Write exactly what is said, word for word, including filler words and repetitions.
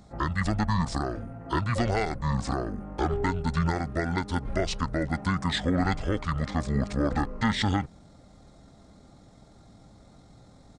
En die van de buurvrouw. En die van haar buurvrouw. Een bende die naar het ballet, het basketbal, de tekenschool en het hockey moet gevoerd worden. Tussen het...